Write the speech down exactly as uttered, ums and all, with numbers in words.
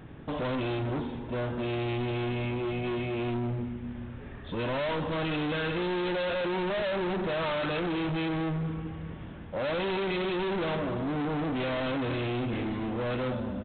المستقيم صراط الذين أنعمت عليهم غير المغضوب عليهم ولا